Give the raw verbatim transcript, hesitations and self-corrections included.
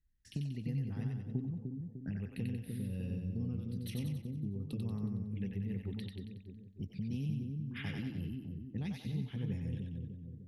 السكين اللي جاب العالم كله. انا بتكلم في دونالد ترامب وطبعا فلاديمير بوتين، اتنين حقيقي اللي عايز فيهم حاجه بيعملها.